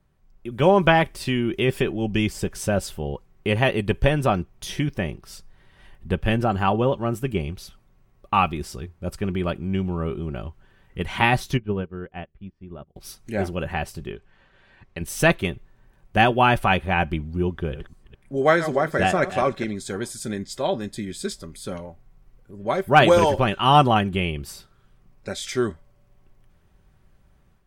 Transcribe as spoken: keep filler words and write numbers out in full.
going back to if it will be successful, it ha- it depends on two things. It depends on how well it runs the games. Obviously, that's going to be like numero uno. It has to deliver at P C levels, yeah. is what it has to do. And second, that Wi-Fi got to be real good. Well, why is the Wi-Fi? That, it's not a cloud gaming service. It's an installed into your system. So, Wi-Fi. Right, well, but if you're playing online games. That's true.